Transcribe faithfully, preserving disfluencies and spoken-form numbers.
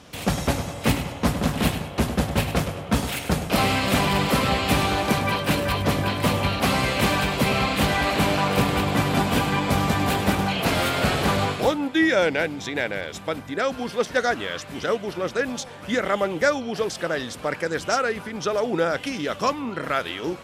Bon dia, nans i nenes! Pentineu-vos les lleganyes, poseu-vos les dents i arremangueu-vos els cabells, perquè des d'ara i fins a la una, aquí a Com Ràdio,